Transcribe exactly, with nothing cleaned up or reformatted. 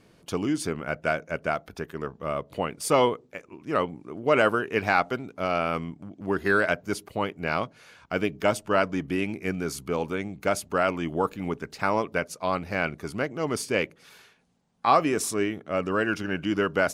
to lose him at that at that particular uh, point. So, you know, whatever, it happened. Um, we're here at this point now. I think Gus Bradley being in this building, Gus Bradley working with the talent that's on hand, because make no mistake, obviously uh, the Raiders are going to do their best